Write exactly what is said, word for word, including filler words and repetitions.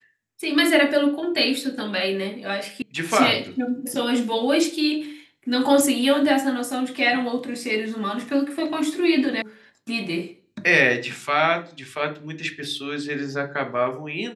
Sim, mas era pelo contexto também, né? Eu acho que De tinha, fato. tinham pessoas boas que não conseguiam ter essa noção de que eram outros seres humanos pelo que foi construído, né? Líder. É, de fato, de fato, muitas pessoas eles acabavam indo